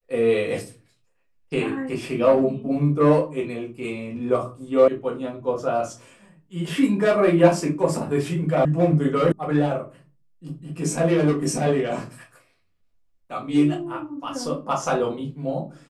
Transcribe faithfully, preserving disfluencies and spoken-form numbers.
eh, que, que Ay, llegaba un punto en el que los guiones ponían cosas y Jim Carrey hace cosas de Jim Carrey, punto, y lo deja hablar y, y que salga lo que salga. También ah, pasó- no. pasa lo mismo